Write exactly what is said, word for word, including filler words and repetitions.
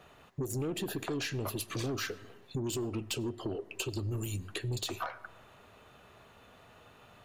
With notification of his promotion, he was ordered to report to the Marine Committee.